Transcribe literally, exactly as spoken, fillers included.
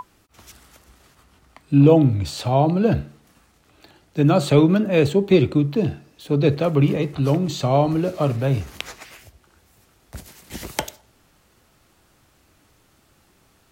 Langsamle. Denne saumen er så pirkute, så dette blir et langsamle arbeid.